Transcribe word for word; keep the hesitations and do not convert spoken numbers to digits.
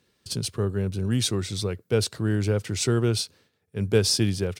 assistance programs and resources like Best Careers After Service and Best Cities After